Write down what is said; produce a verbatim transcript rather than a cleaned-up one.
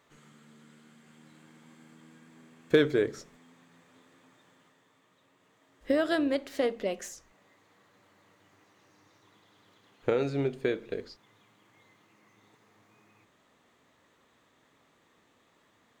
Filmplex. Höre mit Filmplex. Hören Sie mit Filmplex.